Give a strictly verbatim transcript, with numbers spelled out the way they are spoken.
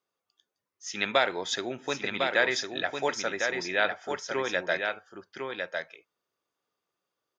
Sin embargo, según fuentes Sin embargo, militares, según la fuentes fuerza militares, de seguridad, la fuerza frustró, de el seguridad frustró el ataque.